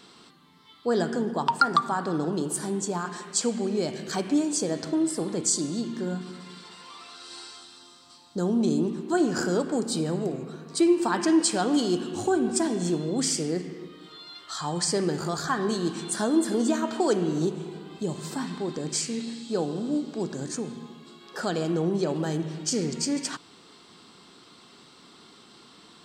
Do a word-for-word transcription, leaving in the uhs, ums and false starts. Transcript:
为了更广泛地发动农民参加，邱不岳还编写了通俗的起义歌。农民为何不觉悟？军阀争权力，混战已无时。豪绅们和汉吏层层压迫你，有饭不得吃，有屋不得住。可怜农友们只知吵。